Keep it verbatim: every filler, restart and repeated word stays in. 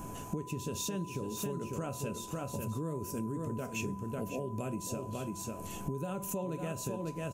which is essential, which is essential for the process, for the process of growth and reproduction, growth and reproduction of all body cells. All body cells. Without folic Without acid, folic acid